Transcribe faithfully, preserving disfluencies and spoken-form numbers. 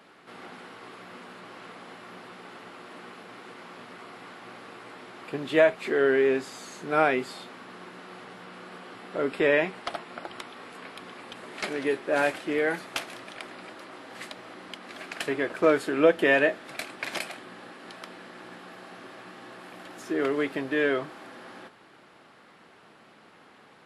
Conjecture is nice. Okay. I'm going to get back here. Take a closer look at it. See what we can do.